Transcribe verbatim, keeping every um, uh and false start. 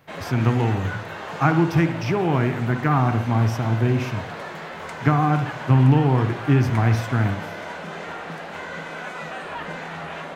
in the Lord. I will take joy in the God of my salvation. God, the Lord, is my strength.